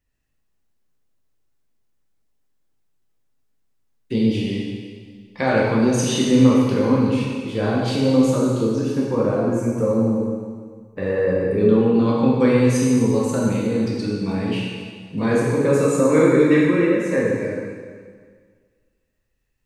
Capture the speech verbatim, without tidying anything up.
Entendi. Cara, quando eu assisti Game of Thrones, já tinha lançado todas as temporadas, então é, eu não, não acompanhei assim o lançamento e tudo mais. Mas em compensação, eu, eu devorei a série, cara.